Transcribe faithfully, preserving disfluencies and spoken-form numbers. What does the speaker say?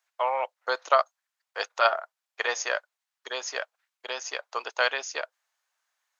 Oh, Petra, está Grecia, Grecia, Grecia. ¿Dónde está Grecia?